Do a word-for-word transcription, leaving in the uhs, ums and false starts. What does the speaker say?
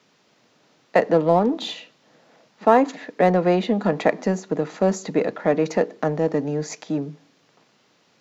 At the launch, five renovation contractors were the first to be accredited under the new scheme.